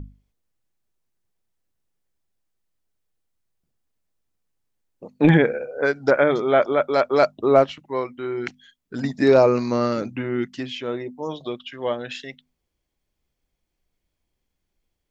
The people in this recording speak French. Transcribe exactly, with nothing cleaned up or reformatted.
Euh, Là, là, là, là, là, tu parles de littéralement de questions-réponses. Donc, tu vois un chien qui...